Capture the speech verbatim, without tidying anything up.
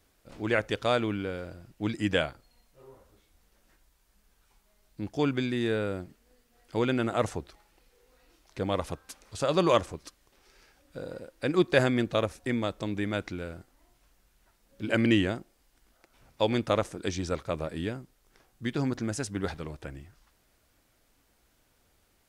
والاعتقال والإيداع. نقول باللي أولا أنا أرفض كما رفضت وسأظل أرفض أن أتهم من طرف إما التنظيمات الأمنية أو من طرف الأجهزة القضائية بتهمة المساس بالوحدة الوطنية.